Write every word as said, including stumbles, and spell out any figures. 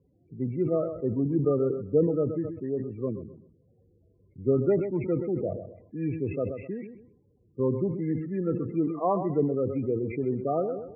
Dëgjyra e Guliber demokratik të jetës vendit. Ndërdet kushtetuta ishte fatësisht produkti i një klime të tillë antidemokratike dhe qeveritare,